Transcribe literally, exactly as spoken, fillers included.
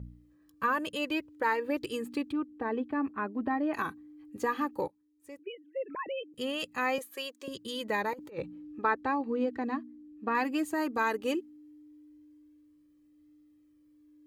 ᱟᱱᱮᱰᱮᱰ private institute ᱛᱟᱞᱤᱠᱟᱢ ᱟᱹᱜᱩ ᱫᱟᱲᱮᱭᱟᱜᱼᱟ ᱡᱟᱦᱟᱸᱠᱚ ᱥᱮᱪᱮᱫ ᱥᱮᱨᱢᱟᱨᱮ ᱮ ᱟᱭ ᱥᱤ ᱴᱤ ᱤ ᱫᱟᱨᱟᱭᱛᱮ ᱵᱟᱛᱟᱣ ᱦᱩᱭ ᱟᱠᱟᱱᱟ ᱵᱟᱨᱜᱮᱥᱟᱭ ᱵᱟᱨᱜᱮᱞ